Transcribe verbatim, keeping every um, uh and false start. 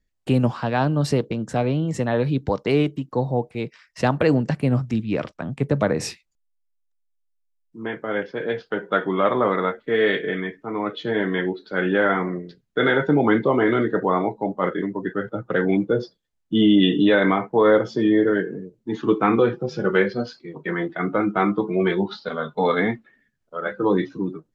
que nos hagan, no sé, pensar en escenarios hipotéticos o que sean preguntas que nos diviertan. ¿Qué te parece? Me parece espectacular. La verdad es que en esta noche me gustaría mm, tener este momento ameno en el que podamos compartir un poquito de estas preguntas y, y además poder seguir eh, disfrutando de estas cervezas que, que me encantan tanto como me gusta el alcohol, ¿eh? La verdad es que lo disfruto.